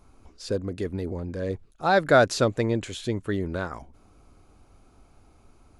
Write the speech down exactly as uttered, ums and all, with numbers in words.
said McGivney one day. "I've got something interesting for you now."